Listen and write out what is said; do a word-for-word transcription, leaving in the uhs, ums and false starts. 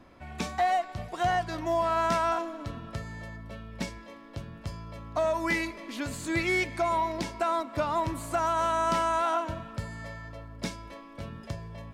est près de moi. Oh oui, je suis content comme ça.